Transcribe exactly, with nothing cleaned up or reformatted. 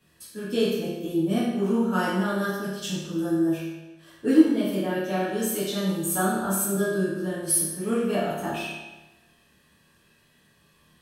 Süpürge etmek deyimi bu ruh halini anlatmak için kullanılır. Ölümle fedakarlığı seçen insan aslında duygularını süpürür ve atar.